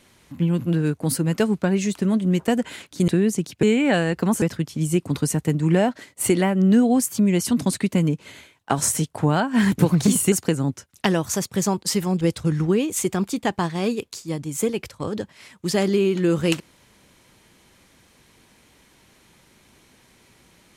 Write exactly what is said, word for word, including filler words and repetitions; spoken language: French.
millions de consommateurs. Vous parlez justement d'une méthode qui est et qui peut, euh, comment ça peut être utilisé contre certaines douleurs. C'est la neurostimulation transcutanée. Alors c'est quoi? Pour qui ça se présente? Alors ça se présente, c'est vendu être loué. C'est un petit appareil qui a des électrodes. Vous allez le régler.